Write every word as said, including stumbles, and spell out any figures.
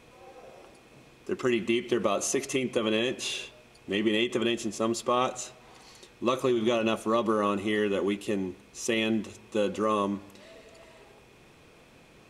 They're pretty deep. They're about sixteenth of an inch, maybe an eighth of an inch in some spots. Luckily, we've got enough rubber on here that we can sand the drum.